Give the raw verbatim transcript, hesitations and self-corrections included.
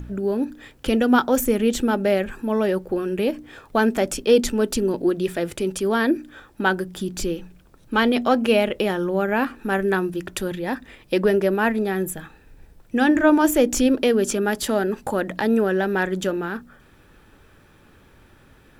duong' kendo ma oserit maber moloyo kuonde one hundred thirty-eight moting'o udi five hundred twenty-one mag kite, mane oger e alwora mar Nam Victoria e gwenge mar Nyanza. Nonro mosetim e weche machon kod anyuola mar joma